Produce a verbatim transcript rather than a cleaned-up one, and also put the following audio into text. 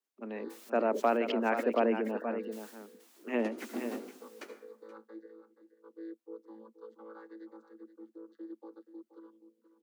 মানে তারা পারে কিনা, আঁকতে পারে কিনা পারে কিনা হ্যাঁ হ্যাঁ